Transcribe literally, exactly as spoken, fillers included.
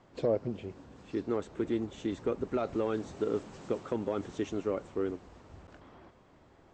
type, isn't she? She's nice pudding. She's got the bloodlines that have got combine positions right through them.